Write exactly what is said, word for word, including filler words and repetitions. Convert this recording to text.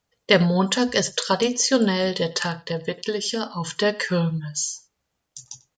Der Montag ist traditionell der Tag der Wittlicher auf der Kirmes.